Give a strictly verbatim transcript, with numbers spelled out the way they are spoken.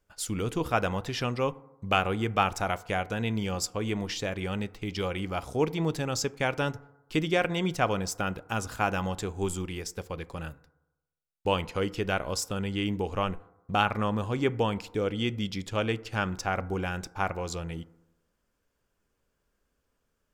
محصولات و خدماتشان را برای برطرف کردن نیازهای مشتریان تجاری و خردی متناسب کردند که دیگر نمی توانستند از خدمات حضوری استفاده کنند. بانک هایی که در آستانه این بحران برنامه های بانکداری دیجیتال کمتر بلند پروازانه‌ای